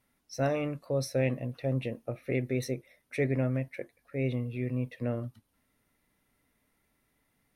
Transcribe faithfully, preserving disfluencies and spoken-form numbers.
Sine, cosine, and tangent are three basic trigonometric equations you need to know.